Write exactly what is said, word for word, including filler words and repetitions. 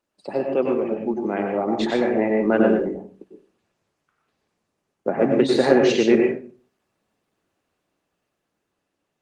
مستحيل الطيب ما بحبوش معايا، ما بعملش حاجة هناك ملل يعني. بحب الساحل الشرير.